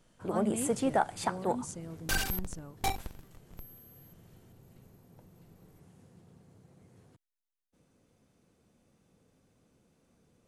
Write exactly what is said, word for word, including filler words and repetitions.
罗里斯基的下落。